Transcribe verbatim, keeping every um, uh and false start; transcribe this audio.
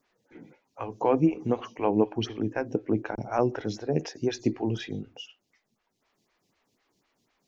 El codi no exclou la possibilitat d'aplicar altres drets i estipulacions.